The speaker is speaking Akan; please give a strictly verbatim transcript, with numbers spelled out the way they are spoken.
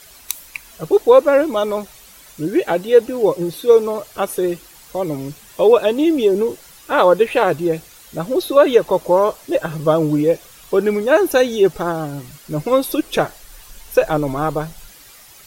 Afufuo barima no rewi adeɛ bi wɔ nsuo no ase hɔnom. Ɔwɔ ani mmienu a ɔde hwɛ adeɛ. N'ahosuo yɛ kɔkɔɔ ne ahabanwuiɛ. Onim nyansa yie paa. Ne ho nso twa sɛ anomaa aba.